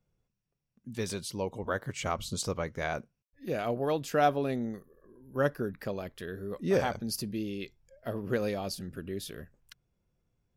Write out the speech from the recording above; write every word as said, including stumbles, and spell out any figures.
visits local record shops and stuff like that. Yeah, a world-traveling record collector who yeah. happens to be a really awesome producer.